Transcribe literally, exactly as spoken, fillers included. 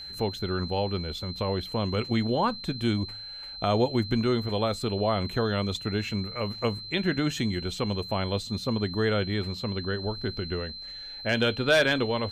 folks that are involved in this, and it's always fun. But we want to do uh, what we've been doing for the last little while and carry on this tradition of, of introducing you to some of the finalists and some of the great ideas and some of the great work that they're doing. And uh, to that end, I want to